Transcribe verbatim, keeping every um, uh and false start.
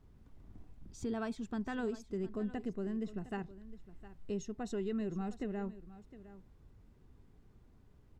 Se lavais sus pantalois, te de conta que poden desplazar. Eso pasólle meu irmão este brao.